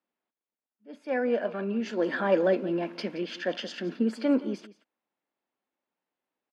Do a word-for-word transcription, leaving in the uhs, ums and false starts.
This area of unusually high lightning activity stretches from Houston east